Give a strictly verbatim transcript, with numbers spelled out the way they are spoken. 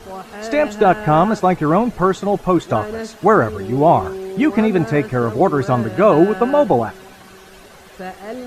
Stamps dot com is like your own personal post office, wherever you are. You can even take care of orders on the go with the mobile app.